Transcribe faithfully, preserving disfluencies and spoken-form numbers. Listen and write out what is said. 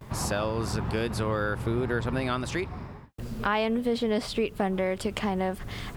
sells goods or food or something on the street? I envision a street vendor to kind of